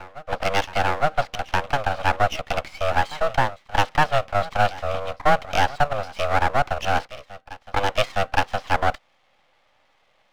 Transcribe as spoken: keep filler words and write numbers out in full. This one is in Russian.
Например, в первом выпуске фронтенд-разработчик Алексей Васюта рассказывает про устройство Unicode и особенности его работы в JavaScript. Он описывает процесс работы.